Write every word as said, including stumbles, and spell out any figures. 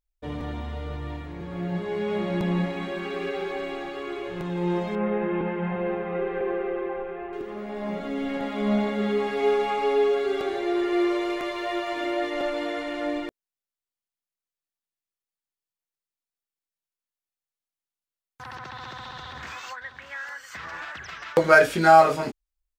Bij de finale van